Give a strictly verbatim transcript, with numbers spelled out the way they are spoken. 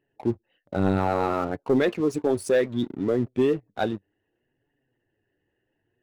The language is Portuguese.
Ah, como é que você consegue manter a